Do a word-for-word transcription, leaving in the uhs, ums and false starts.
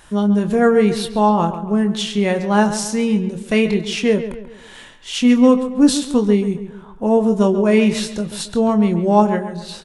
On the very spot whence she had last seen the fated ship, she looked wistfully over the waste of stormy waters.